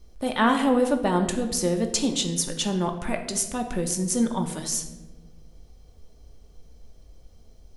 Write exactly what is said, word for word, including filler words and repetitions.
They are, however, bound to observe attentions which are not practiced by persons in office.